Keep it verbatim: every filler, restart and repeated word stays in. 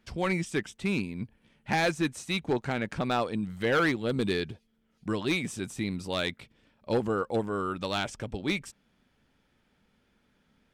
twenty sixteen has its sequel kind of come out in very limited release, it seems like, over over the last couple weeks.